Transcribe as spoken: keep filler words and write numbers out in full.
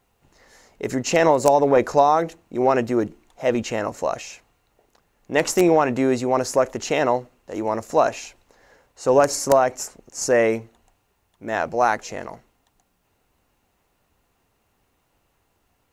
If your channel is all the way clogged, you want to do a heavy channel flush. Next thing you want to do is you want to select the channel that you want to flush. So let's select, let's say, matte black channel.